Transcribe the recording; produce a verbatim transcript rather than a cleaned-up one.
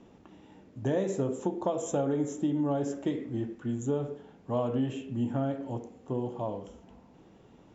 there is a food court selling steamed rice cake with preserved radish behind Otto's house